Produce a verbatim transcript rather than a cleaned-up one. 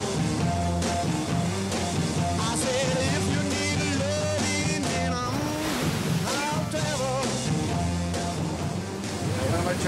I said, if you need a loving, then I'm, I'll travel.